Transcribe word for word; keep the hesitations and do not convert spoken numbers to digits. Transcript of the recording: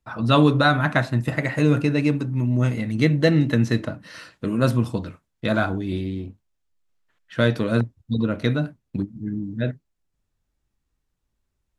هزود بقى معاك عشان في حاجة حلوة كده جدا، مه- يعني جدا انت نسيتها. القلقاس بالخضرة، يا لهوي. شوية قلقاس بالخضرة كده بجد.